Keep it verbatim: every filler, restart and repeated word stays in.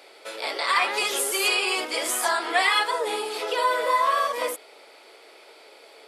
And I can see this unraveling. Your love is